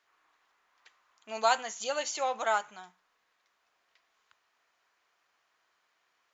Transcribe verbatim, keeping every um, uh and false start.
Ну ладно, сделай все обратно.